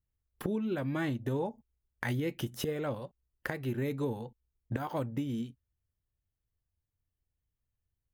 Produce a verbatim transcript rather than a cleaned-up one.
Pul lamaido aye kicelo ka girego dok odi.